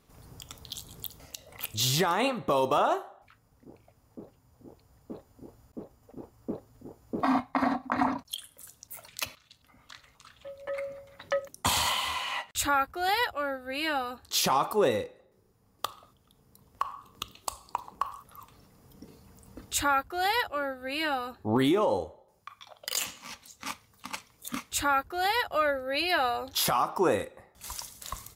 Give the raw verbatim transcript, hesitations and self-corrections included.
Giant boba? Chocolate or real? Chocolate. Chocolate or real? Real. Chocolate or real? Chocolate.